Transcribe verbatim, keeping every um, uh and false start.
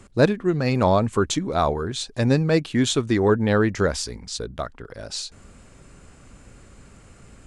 "Let it remain on for two hours and then make use of the ordinary dressing," said Doctor S.